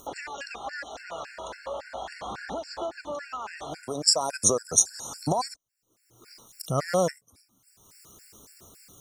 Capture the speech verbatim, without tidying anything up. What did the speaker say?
Ringside reserves. Mark. All right.